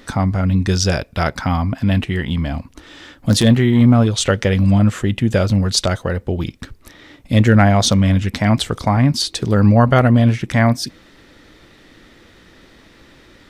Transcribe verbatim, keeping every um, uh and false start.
compounding gazette dot com and enter your email. Once you enter your email, you'll start getting one free two thousand word stock write-up a week. Andrew and I also manage accounts for clients. To learn more about our managed accounts,